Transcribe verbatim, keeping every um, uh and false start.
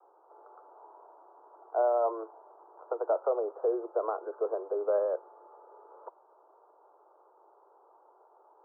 Um, since I got so many tubes, I might just go ahead and do that.